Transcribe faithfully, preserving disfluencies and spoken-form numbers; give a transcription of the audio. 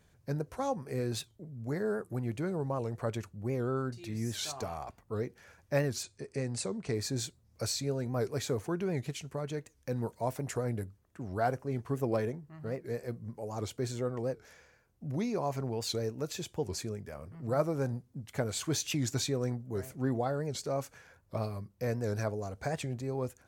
And the problem is where, when you're doing a remodeling project, where do, do you, you stop? stop, right? And it's, in some cases, a ceiling might, like, so if we're doing a kitchen project and we're often trying to radically improve the lighting, mm-hmm. right? A lot of spaces are underlit. We often will say, let's just pull the ceiling down mm-hmm. rather than kind of Swiss cheese the ceiling with right. rewiring and stuff. Um, and then have a lot of patching to deal with.